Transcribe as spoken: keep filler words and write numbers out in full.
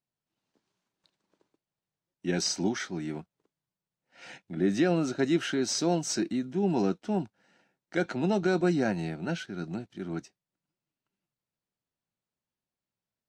Я слушал его, глядел на заходившее солнце и думал о том, как много обаяния в нашей родной природе.